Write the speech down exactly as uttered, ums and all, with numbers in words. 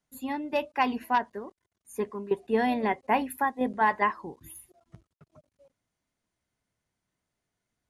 institución de califato se convirtió en la taifa de Badajoz.